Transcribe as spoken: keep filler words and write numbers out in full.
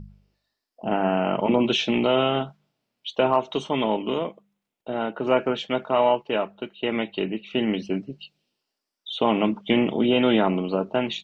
Ee, Onun dışında işte hafta sonu oldu. Ee, kız arkadaşımla kahvaltı yaptık, yemek yedik, film izledik. Sonra bugün yeni uyandım zaten. İşte